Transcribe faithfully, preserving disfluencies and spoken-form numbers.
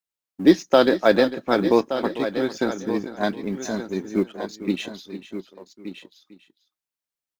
This study identified both particularly sensitive and insensitive groups of species.